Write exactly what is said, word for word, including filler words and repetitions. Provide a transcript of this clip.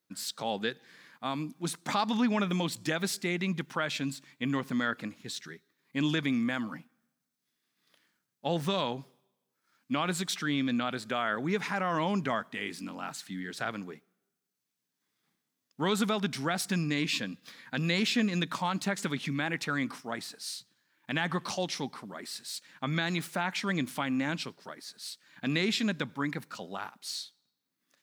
called it, um, was probably one of the most devastating depressions in North American history, in living memory. Although not as extreme and not as dire, we have had our own dark days in the last few years, haven't we? Roosevelt addressed a nation, a nation in the context of a humanitarian crisis, an agricultural crisis, a manufacturing and financial crisis, a nation at the brink of collapse.